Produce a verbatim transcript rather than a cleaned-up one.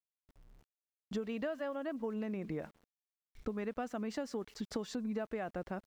जो रीडर्स हैं उन्होंने बोलने नहीं दिया। तो मेरे पास हमेशा सोशल मीडिया पे आता था